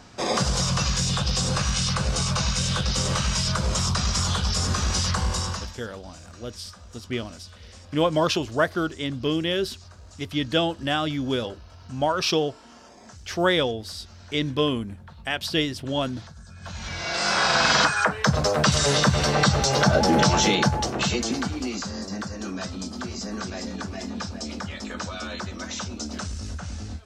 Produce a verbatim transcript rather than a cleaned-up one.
With Carolina, let's let's be honest. You know what Marshall's record in Boone is? If you don't, now you will. Marshall trails in Boone. App State has won. J'ai, j'ai étudié les anomalies, les anomalies, il n'y a qu'à voir avec des machines.